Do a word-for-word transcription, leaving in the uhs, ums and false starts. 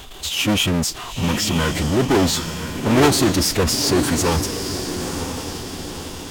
institutions amongst American liberals, and we also discussed Sophie's article.